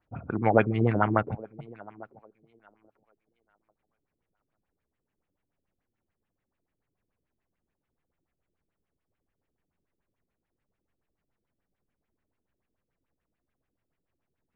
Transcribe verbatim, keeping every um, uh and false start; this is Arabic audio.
المغنيين عامة.